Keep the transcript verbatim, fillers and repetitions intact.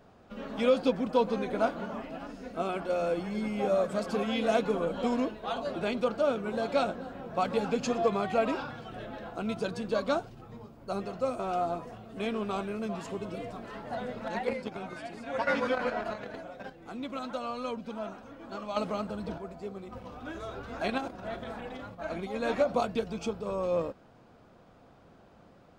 ఈ రోజుతో పూర్తవుతుంది ఇక్కడ ఈ ఫస్ట్ ఈ ల్యాగ్ టూరు. ఇది అయిన తర్వాత వెళ్ళాక పార్టీ అధ్యక్షులతో మాట్లాడి అన్నీ చర్చించాక దాని తర్వాత నేను నా నిర్ణయం తీసుకోవడం జరుగుతుంది. ఎక్కడి నుంచి అన్ని ప్రాంతాలలో అడుగుతున్నారు నన్ను వాళ్ళ ప్రాంతం నుంచి పోటీ చేయమని. అయినా అక్కడికి వెళ్ళాక పార్టీ అధ్యక్షులతో